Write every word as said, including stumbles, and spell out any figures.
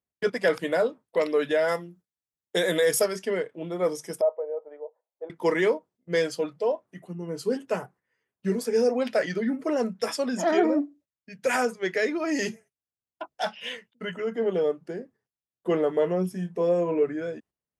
Fíjate que al final, cuando ya, en en esa vez que me una de las veces que estaba aprendiendo, te digo, él corrió, me soltó, y cuando me suelta, yo no sabía dar vuelta, y doy un volantazo a la izquierda, y ¡tras!, me caigo, y recuerdo que me levanté con la mano así toda dolorida, y